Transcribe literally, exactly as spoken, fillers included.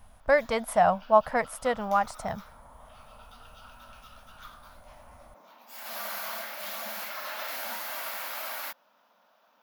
Bert did so, while Kurt stood and watched him.